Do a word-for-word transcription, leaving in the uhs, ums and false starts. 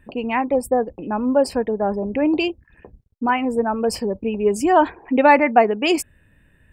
looking at is the numbers for two thousand twenty minus the numbers for the previous year divided by the base.